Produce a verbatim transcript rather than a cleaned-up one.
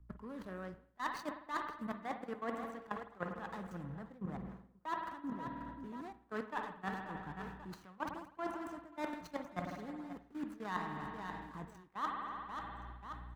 такую же роль. Также так иногда переводится как только один. Например, так или только одна штука. Еще можно использовать это наречие в значении идеально. Один так,